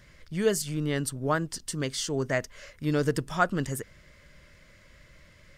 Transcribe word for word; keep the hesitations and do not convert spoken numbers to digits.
You as unions want to make sure that, you know, the department has